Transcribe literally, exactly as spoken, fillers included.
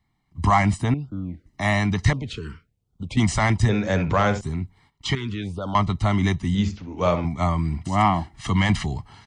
Bryanston, mm. and the temperature between Sandton and Bryanston changes the amount of time you let the yeast um, um, wow. ferment for.